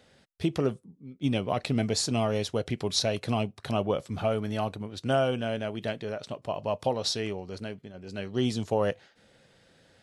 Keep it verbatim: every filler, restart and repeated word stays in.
people have, you know, I can remember scenarios where people would say, can I, can I work from home? And the argument was, no, no, no, we don't do that. It's not part of our policy, or there's no, you know, there's no reason for it.